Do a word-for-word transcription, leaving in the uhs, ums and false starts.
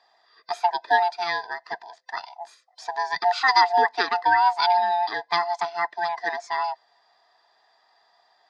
a single ponytail, or a couple of braids. So there's, I'm sure there's more categories. Anyone out there who's a hair pulling connoisseur,